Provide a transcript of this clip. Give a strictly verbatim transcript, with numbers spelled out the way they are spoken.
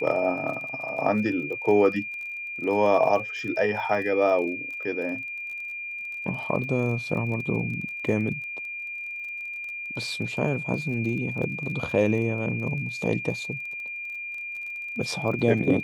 بقى عندي القوة دي، اللي هو أعرف أشيل أي حاجة بقى وكده يعني. الحوار ده الصراحة برضه جامد، بس مش عارف، حاسس ان دي حاجات برضه خيالية، فاهم؟ اللي هو مستحيل تحصل، بس حوار هي جامد في يعني.